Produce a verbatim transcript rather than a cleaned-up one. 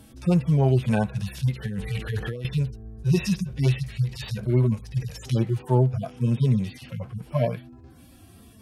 Plenty more we can add to this feature in future iterations, but this is the basic feature set we want to get stable for all platforms in Unity five point five.